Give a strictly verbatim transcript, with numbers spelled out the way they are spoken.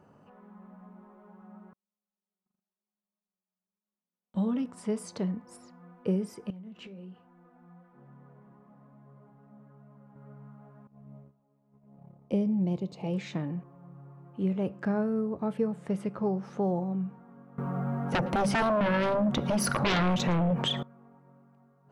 All existence is energy. In meditation, you let go of your physical form. The busy mind is quietened.